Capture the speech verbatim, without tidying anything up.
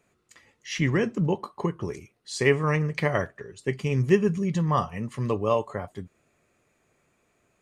She read the book quickly, savouring the characters that came vividly to mind from the well-crafted